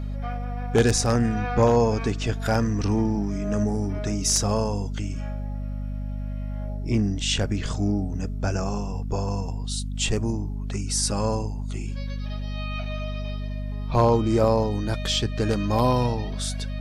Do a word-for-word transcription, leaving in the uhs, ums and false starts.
برسان باده که غم روی نموده ای ساقی، این شبیخون بلا باز چه بوده ای ساقی. حالیا نقش دل ماست